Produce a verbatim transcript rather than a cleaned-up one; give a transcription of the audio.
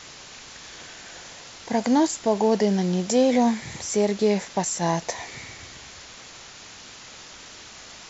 Прогноз погоды на неделю. Сергиев Посад.